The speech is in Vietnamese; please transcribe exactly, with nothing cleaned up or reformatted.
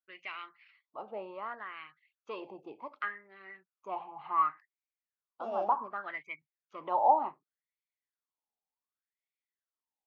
lựa chọn. Bởi vì á là chị thì chị thích ăn, a, chè hạt, ở ngoài Bắc Ừm. người ta gọi là chè chè đỗ à.